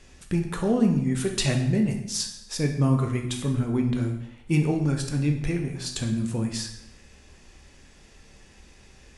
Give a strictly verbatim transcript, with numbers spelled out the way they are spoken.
"I've been calling you for ten minutes," said Marguerite from her window, in almost an imperious tone of voice.